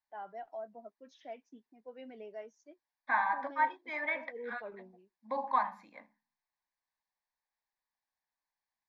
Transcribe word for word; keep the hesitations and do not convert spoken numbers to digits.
किताब है और बहुत कुछ शायद सीखने को भी मिलेगा इससे, हाँ, तो मैं तुम्हारी इसको फ़ेवरेट ज़रूर अ, पढ़ूँगी। बुक कौन-सी है?